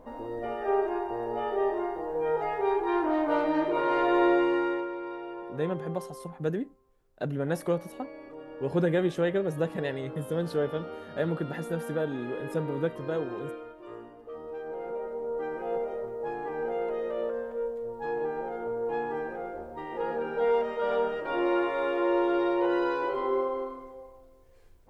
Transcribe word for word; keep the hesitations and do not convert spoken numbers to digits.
دايما بحب اصحى الصبح بدري قبل ما الناس كلها تصحى، واخدها جري شويه كده، بس ده كان يعني زمان شويه فاهم. ايام ممكن بحس نفسي بقى الانسان برودكتيف بقى و...